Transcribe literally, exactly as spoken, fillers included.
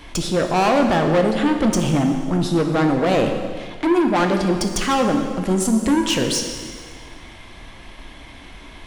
to hear all about what had happened to him when he had run away, and they wanted him to tell them of his adventures.